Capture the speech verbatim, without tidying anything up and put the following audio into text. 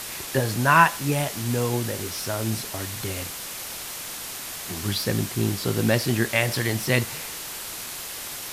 does not yet know that his sons are dead. In verse seventeen, so the messenger answered and said,